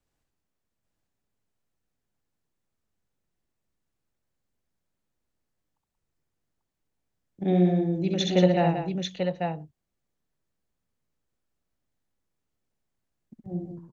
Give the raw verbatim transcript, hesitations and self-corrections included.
امم دي مشكلة فعلا، دي مشكلة فعلا. مم.